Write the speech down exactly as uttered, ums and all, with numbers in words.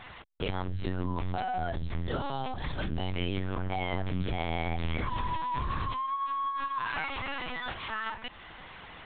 Come to us, no, maybe you never get.